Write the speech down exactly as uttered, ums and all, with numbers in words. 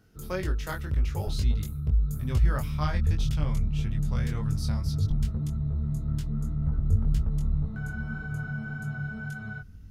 Play your Tractor Control C D, and you'll hear a high-pitched tone should you play it over the sound system.